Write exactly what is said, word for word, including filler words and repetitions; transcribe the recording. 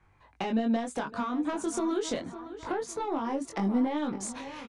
M M S dot com has a solution. Personalized M and M's.